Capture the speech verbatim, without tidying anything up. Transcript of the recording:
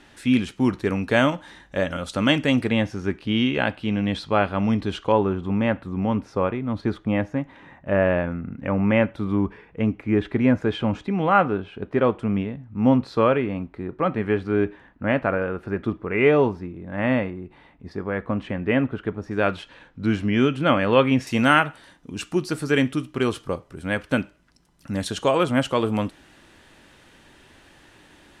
filhos por ter um cão. Uh, eles também têm crianças aqui. Aqui neste bairro há muitas escolas do método Montessori, não sei se conhecem. Uh, é um método em que as crianças são estimuladas a ter autonomia. Montessori, em que, pronto, em vez de, não é, estar a fazer tudo por eles e, não é, e, e ser bem condescendente com as capacidades dos miúdos, não, é logo ensinar os putos a fazerem tudo por eles próprios, não é? Portanto, nestas escolas, não é, escolas Montessori,